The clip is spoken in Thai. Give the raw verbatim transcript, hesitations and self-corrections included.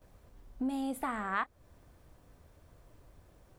เมษา